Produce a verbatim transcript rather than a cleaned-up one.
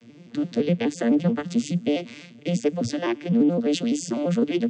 Toutes les personnes qui ont participé, et c'est pour cela que nous nous réjouissons aujourd'hui de